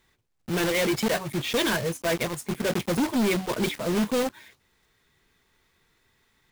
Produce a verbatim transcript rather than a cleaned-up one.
meine Realität einfach viel schöner ist, weil ich einfach das Gefühl habe, ich versuche im Leben und ich versuche